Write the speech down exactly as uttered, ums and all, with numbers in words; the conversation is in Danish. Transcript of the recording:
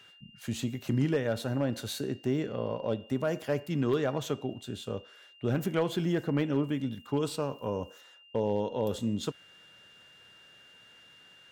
fysik- og kemilærer, så han var interesseret i det, og, og det var ikke rigtig noget, jeg var så god til. Så du ved, han fik lov til lige at komme ind og udvikle lidt kurser, og, og, og sådan, så